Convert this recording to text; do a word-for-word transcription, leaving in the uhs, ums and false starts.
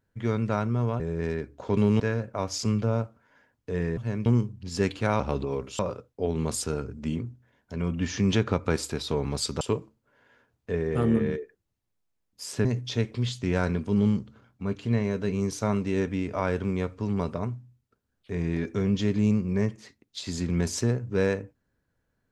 gönderme var. Ee, konunun da aslında e, hem onun zeka daha doğrusu olması diyeyim. Hani o düşünce kapasitesi olması da su. Anladım. Ee, Seni çekmişti yani bunun makine ya da insan diye bir ayrım yapılmadan e, önceliğin net çizilmesi ve